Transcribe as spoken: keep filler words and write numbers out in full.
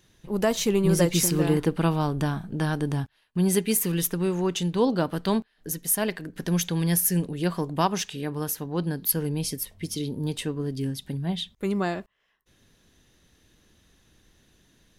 Удача или неудача? Не записывали, да. Это провал, да, да, да, да. Мы не записывали с тобой его очень долго, а потом записали, потому что у меня сын уехал к бабушке, я была свободна целый месяц в Питере, нечего было делать, понимаешь? Понимаю.